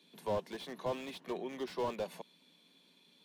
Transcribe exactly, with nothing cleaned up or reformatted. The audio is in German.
Verantwortlichen kommen nicht nur ungeschoren davon